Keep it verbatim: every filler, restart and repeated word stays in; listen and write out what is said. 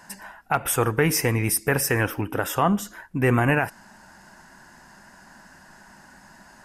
absorbeixen i dispersen els ultrasons de manera